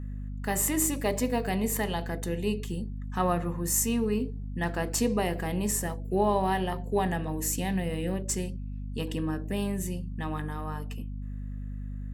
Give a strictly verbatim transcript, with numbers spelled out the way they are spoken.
Kasisi katika kanisa la Katoliki hawaruhusiwi na katiba ya kanisa kuoa wala kuwa na mahusiano yoyote ya kimapenzi na wanawake.